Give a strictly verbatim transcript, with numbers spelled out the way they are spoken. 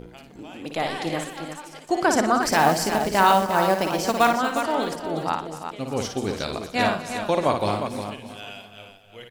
mikä ikinä. Kuka se maksaa, jos sitä pitää alkaa jotenkin? Se on varmaan aika kallista puuhaa. No vois kuvitella. Ja, ja korvaakohan